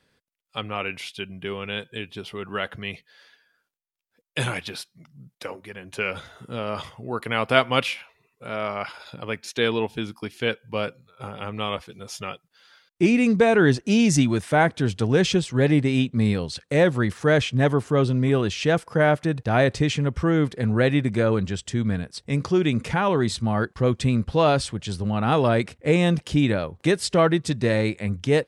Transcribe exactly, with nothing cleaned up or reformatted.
I'm not interested in doing it. It just would wreck me. And I just don't get into uh, working out that much. Uh, I like to stay a little physically fit, but uh, I'm not a fitness nut. Eating better is easy with Factor's delicious, ready-to-eat meals. Every fresh, never-frozen meal is chef-crafted, dietitian-approved, and ready to go in just two minutes, including Calorie Smart, Protein Plus, which is the one I like, and Keto. Get started today and get